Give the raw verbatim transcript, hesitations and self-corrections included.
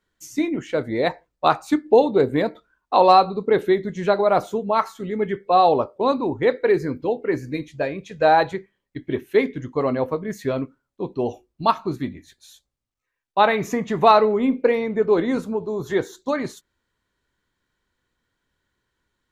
Cínio Xavier participou do evento ao lado do prefeito de Jaguaraçu, Márcio Lima de Paula, quando representou o presidente da entidade e prefeito de Coronel Fabriciano, doutor Marcos Vinícius. Para incentivar o empreendedorismo dos gestores